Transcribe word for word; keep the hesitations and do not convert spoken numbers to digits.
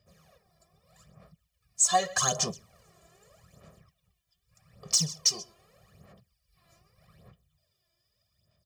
살가죽, 죽죽,